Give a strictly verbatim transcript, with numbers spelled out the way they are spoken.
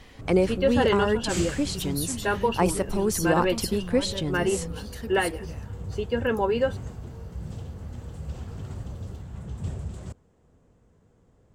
And if we are to be Christians, I suppose we ought to be Christians. Marismas, playas, sitios removidos